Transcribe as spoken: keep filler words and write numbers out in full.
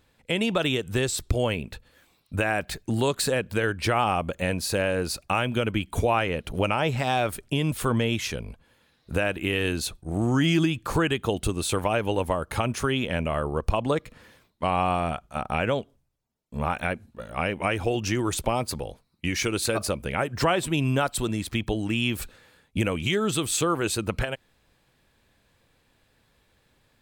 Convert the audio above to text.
Anybody at this point that looks at their job and says, I'm going to be quiet when I have information that is really critical to the survival of our country and our republic, uh, I don't, I, I, I hold you responsible. You should have said something. It drives me nuts when these people leave, you know, years of service at the Pentagon.